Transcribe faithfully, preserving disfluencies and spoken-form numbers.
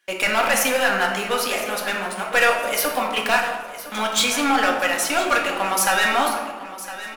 que no recibe donativos y ahí nos vemos, ¿no? Pero eso complica muchísimo la operación porque como sabemos